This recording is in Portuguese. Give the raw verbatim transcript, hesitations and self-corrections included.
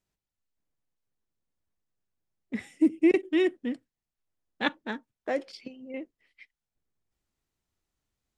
Tadinha.